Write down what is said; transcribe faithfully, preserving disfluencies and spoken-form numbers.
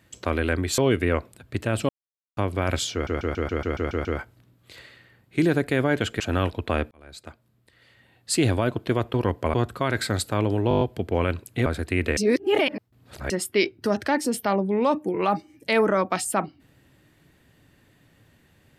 Stallille soivio pitää suoraan värssyä. Hilja tekee väitöskirjan alkutaipaleesta. Siihen vaikuttivat turvapala tuhatkahdeksansataaluvun loppupuolen erilaiset ideat. tuhatkahdeksansataaluvun lopulla Euroopassa